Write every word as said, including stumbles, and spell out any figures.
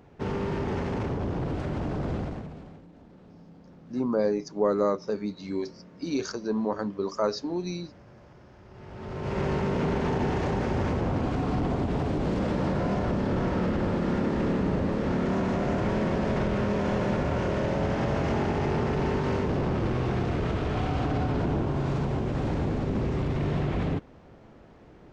Limmer i twalaḍ tavidyut i yexdem Muḥend Belqasem ur